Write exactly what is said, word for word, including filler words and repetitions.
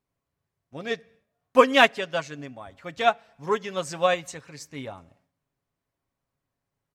Вони поняття навіть не мають, хоча вроді називаються християни.